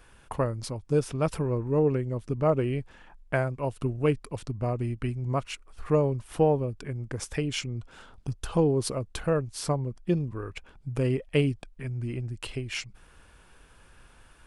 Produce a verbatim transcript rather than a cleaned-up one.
of this lateral rolling of the body and of the weight of the body being much thrown forward in gestation, the toes are turned somewhat inward. They aid in the indication.